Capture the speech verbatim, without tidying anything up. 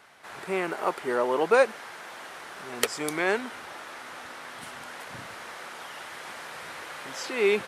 pan up here a little bit and zoom in and see